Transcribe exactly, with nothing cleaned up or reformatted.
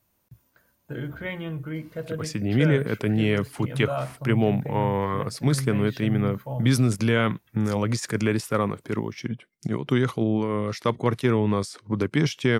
Типа Соединение Мили — это не фудтех в прямом э, смысле, но это именно бизнес для, логистика для ресторанов в первую очередь. И вот уехал, э, штаб-квартира у нас в Будапеште,